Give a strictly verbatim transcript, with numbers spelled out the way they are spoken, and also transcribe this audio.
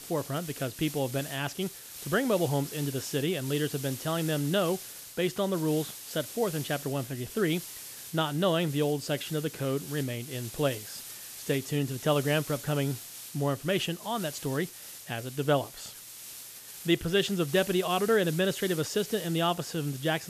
forefront because people have been asking to bring mobile homes into the city, and leaders have been telling them no based on the rules set forth in Chapter one fifty-three, not knowing the old section of the code remained in place. Stay tuned to the Telegram for upcoming more information on that story as it develops. The positions of Deputy Auditor and Administrative Assistant in the Office of the Jackson